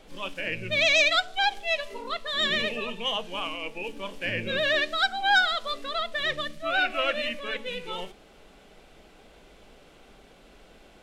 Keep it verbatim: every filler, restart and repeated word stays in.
Bratelle, et la chercher le bratelle, nous envoie beau cortège, nous envoie beau cortège, ce joli petit enfant.